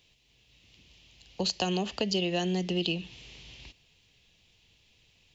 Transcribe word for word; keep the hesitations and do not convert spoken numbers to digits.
установка деревянной двери